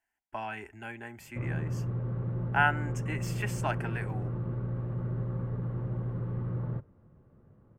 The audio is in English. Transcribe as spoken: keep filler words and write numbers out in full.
by No Name Studios, and it's just like a little